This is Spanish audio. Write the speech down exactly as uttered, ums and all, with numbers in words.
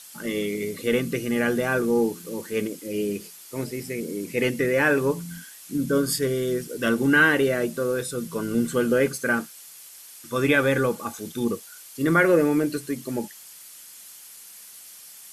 eh, gerente general de algo o gen- eh, ¿cómo se dice? Eh, gerente de algo, entonces de alguna área y todo eso con un sueldo extra, podría verlo a futuro. Sin embargo, de momento estoy como